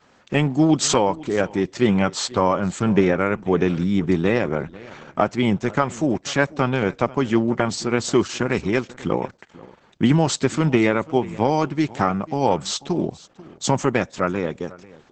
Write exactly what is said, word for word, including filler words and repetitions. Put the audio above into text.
En god sak är att vi tvingats ta en funderare på det liv vi lever. Att vi inte kan fortsätta nöta på jordens resurser är helt klart. Vi måste fundera på vad vi kan avstå som förbättrar läget.